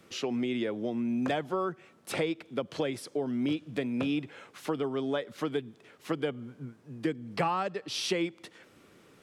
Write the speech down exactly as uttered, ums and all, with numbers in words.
social media will never take the place or meet the need for the for the for the the God-shaped